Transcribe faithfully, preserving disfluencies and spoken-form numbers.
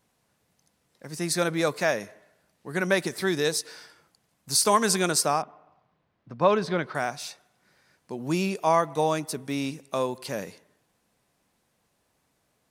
Everything's going to be okay. We're going to make it through this. The storm isn't going to stop. The boat is going to crash. But we are going to be okay.